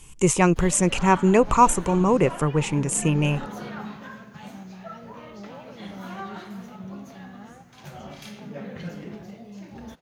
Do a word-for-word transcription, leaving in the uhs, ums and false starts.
This young person can have no possible motive for wishing to see me.